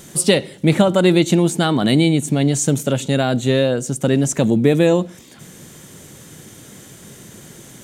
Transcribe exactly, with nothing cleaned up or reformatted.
Prostě Michal tady většinou s náma není, nicméně jsem strašně rád, že se tady dneska objevil.